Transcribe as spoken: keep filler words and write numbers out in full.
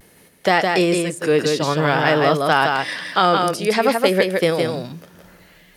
That, that is, is a good, good genre. genre. I love, I love that. that. Um, um, do you do have, you a, have favorite a favorite film? film?